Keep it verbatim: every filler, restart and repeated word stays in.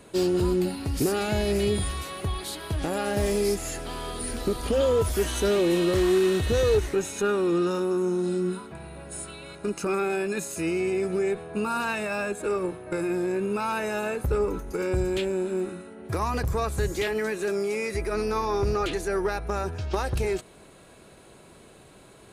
My eyes were closed for so long, closed for so long. I'm trying to see with my eyes open, my eyes open. Gone across the genres of music, I know I'm not just a rapper. I can't